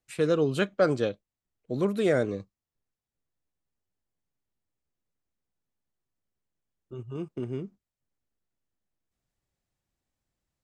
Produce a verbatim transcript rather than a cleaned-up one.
bir şeyler olacak bence. Olurdu yani. Hı hı hı. Hı.